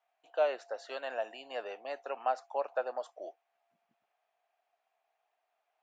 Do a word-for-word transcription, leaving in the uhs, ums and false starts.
Estación en la línea de metro más corta de Moscú.